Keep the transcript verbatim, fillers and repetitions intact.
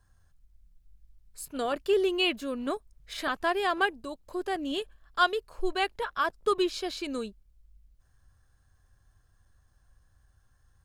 স্নরকেলিংয়ের জন্য সাঁতারে আমার দক্ষতা নিয়ে আমি খুব একটা আত্মবিশ্বাসী নই।